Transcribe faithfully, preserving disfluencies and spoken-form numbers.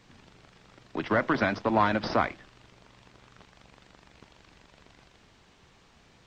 which represents the line of sight.